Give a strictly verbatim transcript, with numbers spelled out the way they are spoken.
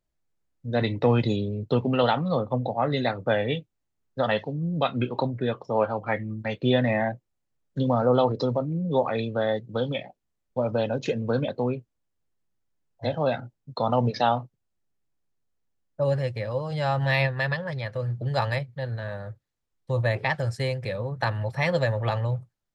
Gia đình tôi thì tôi cũng lâu lắm rồi không có liên lạc về ấy. Dạo này cũng bận bịu công việc rồi học hành này kia nè, nhưng mà lâu lâu thì tôi vẫn gọi về với mẹ, gọi về nói chuyện với mẹ tôi, thế thôi ạ. Còn ông thì sao? Tôi thì kiểu do may may mắn là nhà tôi cũng gần ấy nên là tôi về khá thường xuyên, kiểu tầm một tháng tôi về một lần luôn.